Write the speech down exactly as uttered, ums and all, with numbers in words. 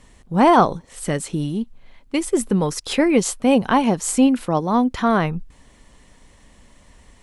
"Well," says he, "this is the most curious thing I have seen for a long time."